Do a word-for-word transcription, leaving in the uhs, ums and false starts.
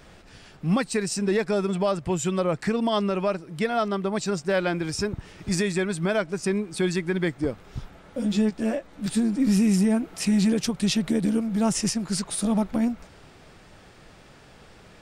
Maç içerisinde yakaladığımız bazı pozisyonlar var. Kırılma anları var. Genel anlamda maçı nasıl değerlendirirsin? İzleyicilerimiz merakla senin söyleyeceklerini bekliyor. Öncelikle bütün bizi izleyen seyircilere çok teşekkür ediyorum. Biraz sesim kısık, kusura bakmayın.